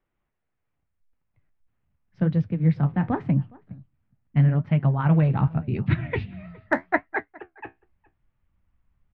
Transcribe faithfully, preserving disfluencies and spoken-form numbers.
So just give yourself that blessing, and it'll take a lot of weight off of you.